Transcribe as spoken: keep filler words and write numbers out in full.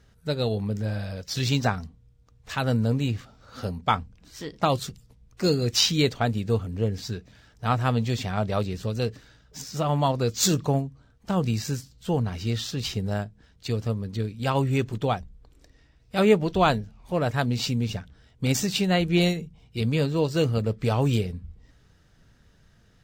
那个我们的执行长他的能力很棒，是到处各个企业团体都很认识，然后他们就想要了解说这少猫的志工到底是做哪些事情呢？就他们就邀约不断，邀约不断。后来他们心里想，每次去那边也没有做任何的表演，